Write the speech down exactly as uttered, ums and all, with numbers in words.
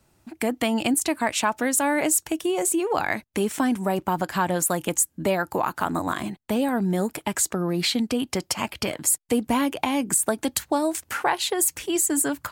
Good thing Instacart shoppers are as picky as you are. They find ripe avocados like it's their guac on the line. They are milk expiration date detectives. They bag eggs like the twelve precious pieces of